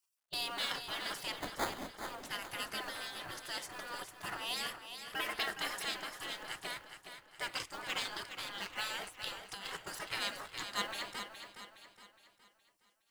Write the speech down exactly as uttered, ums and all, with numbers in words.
Y me duelen las piernas. O sea, creo que no, no estoy haciendo mucho por ella, pero que lo estoy haciendo diferente acá. Te estás comparando en las redes y en todas las cosas que vemos actualmente.